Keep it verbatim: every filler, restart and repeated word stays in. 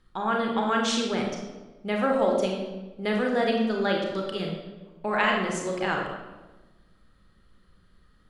On and on she went, never halting, never letting the light look in, or Agnes look out.